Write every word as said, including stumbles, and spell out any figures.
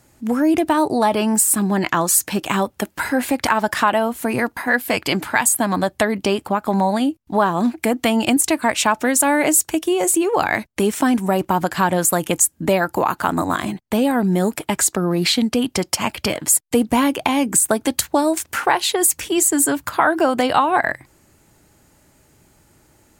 Worried about letting someone else pick out the perfect avocado for your perfect impress them on the third date guacamole? Well, good thing Instacart shoppers are as picky as you are. They find ripe avocados like it's their guac on the line. They are milk expiration date detectives. They bag eggs like the twelve precious pieces of cargo they are.